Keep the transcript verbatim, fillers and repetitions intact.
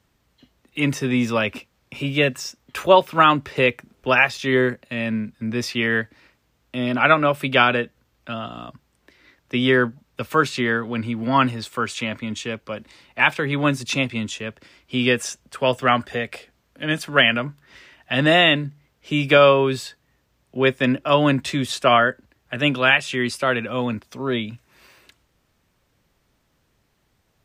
into these, like, he gets twelfth round pick last year and, and this year. And I don't know if he got it uh, the year, the first year when he won his first championship, but after he wins the championship, he gets twelfth round pick, and it's random. And then he goes with an oh and two start. I think last year he started oh and three.